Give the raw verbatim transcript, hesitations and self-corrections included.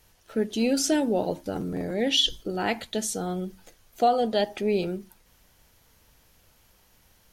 Producer Walter Mirisch liked the song "Follow That Dream".